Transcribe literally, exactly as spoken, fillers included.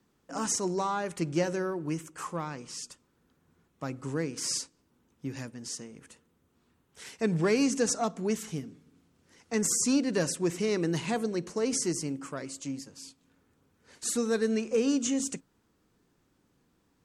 us alive together with Christ. By grace you have been saved. And raised us up with him, and seated us with him in the heavenly places in Christ Jesus, so that in the ages to